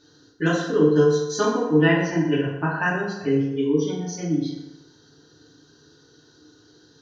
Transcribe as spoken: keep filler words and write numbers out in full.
Los frutos son populares entre los pájaros que distribuyen la semilla.